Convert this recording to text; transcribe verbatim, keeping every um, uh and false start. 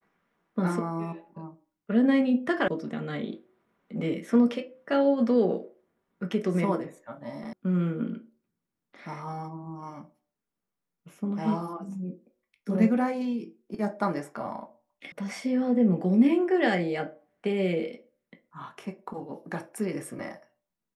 まあ、そういうああ。占いに行ったからことではないで、その結果をどう受け止めるそうですよね。うん。ああ。その辺いや、に、どれぐらいやったんですか？私はでもごねんぐらいやってあ、結構がっつりですね。